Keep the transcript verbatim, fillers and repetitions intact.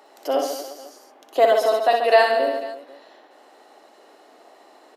estos que no son tan grandes,